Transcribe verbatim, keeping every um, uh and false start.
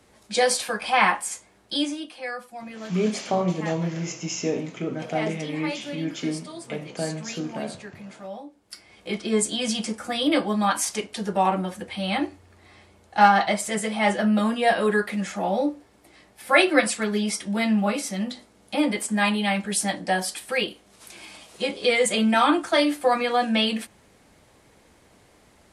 Just for cats, Easy Care Formula. Names found in the nominees this year include Natalie Henrich, Eugene, and Tan Sultan. It is easy to clean. It will not stick to the bottom of the pan. Uh, it says it has ammonia odor control, fragrance released when moistened, and it's ninety-nine percent dust free. It is a non-clay formula made